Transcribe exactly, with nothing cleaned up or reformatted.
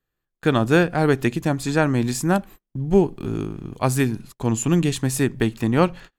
kınadı. Elbette ki Temsilciler Meclisi'nden bu e, azil konusunun geçmesi bekleniyor.